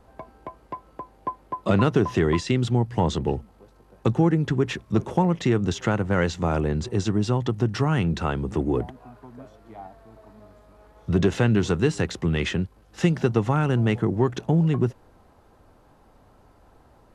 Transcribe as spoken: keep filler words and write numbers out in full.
Another theory seems more plausible, according to which the quality of the Stradivarius violins is a result of the drying time of the wood. The defenders of this explanation think that the violin maker worked only with